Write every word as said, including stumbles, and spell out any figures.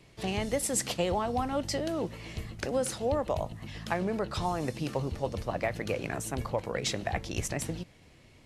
And this is K Y one oh two. It was horrible. I remember calling the people who pulled the plug. I forget, you know, some corporation back east. And I said,